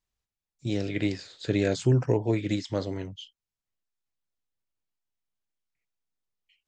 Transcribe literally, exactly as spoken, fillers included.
Y el gris sería azul, rojo y gris más o menos.